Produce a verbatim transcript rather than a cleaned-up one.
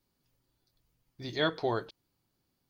The airport.